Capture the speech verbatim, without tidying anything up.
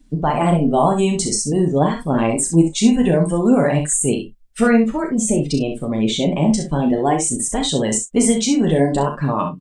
by adding volume to smooth laugh lines with Juvederm Volure X C. For important safety information and to find a licensed specialist, visit Juvederm dot com.